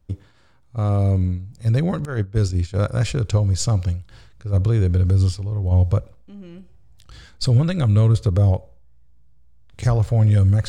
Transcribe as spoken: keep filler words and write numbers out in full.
Um, and they weren't very busy. That should have told me something, because I believe they've been in business a little while. But mm-hmm. So one thing I've noticed about California, Mexico,